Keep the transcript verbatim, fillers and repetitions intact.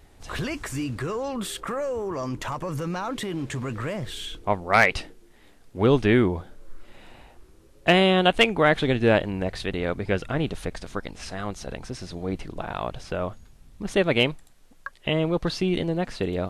Click the gold scroll on top of the mountain to progress. Alright. Will do. And I think we're actually going to do that in the next video, because I need to fix the freaking sound settings. This is way too loud. So, I'm going to save my game, and we'll proceed in the next video.